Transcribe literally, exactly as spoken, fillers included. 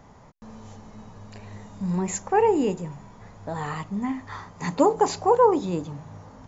мы скоро едем ладно надолго скоро уедем